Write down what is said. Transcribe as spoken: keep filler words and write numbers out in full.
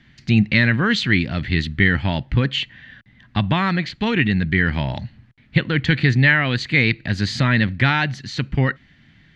sixteenth anniversary of his beer hall putsch, a bomb exploded in the beer hall. Hitler took his narrow escape as a sign of God's support